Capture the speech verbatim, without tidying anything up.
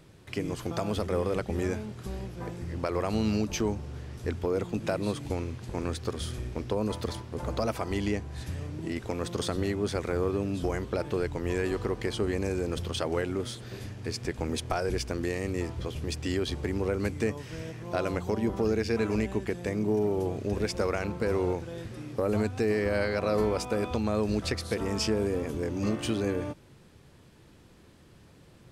Que nos juntamos alrededor de la comida. Valoramos mucho el poder juntarnos con, con, nuestros, con, todos nuestros, con toda la familia y con nuestros amigos alrededor de un buen plato de comida. Yo creo que eso viene de nuestros abuelos, este, con mis padres también, y pues, mis tíos y primos. Realmente, a lo mejor yo podré ser el único que tengo un restaurante, pero probablemente he agarrado hasta he tomado mucha experiencia de, de muchos de